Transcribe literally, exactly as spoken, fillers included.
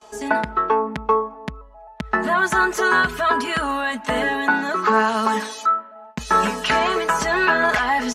That was until I found you right there in the crowd. You came into my life.